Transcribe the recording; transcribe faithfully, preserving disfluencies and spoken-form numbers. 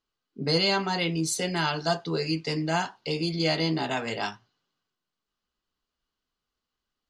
Bere amaren izena aldatu egiten da egilearen arabera.